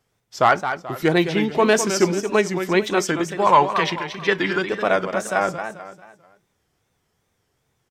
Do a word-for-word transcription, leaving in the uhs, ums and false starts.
sabe? O Fernandinho começa a ser muito mais influente na saída de bola, algo que a gente pedia desde a temporada passada.